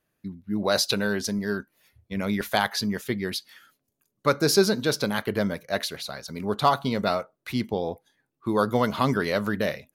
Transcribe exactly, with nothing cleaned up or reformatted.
you, you Westerners and your, you know, your facts and your figures. But this isn't just an academic exercise. I mean, we're talking about people who are going hungry every day.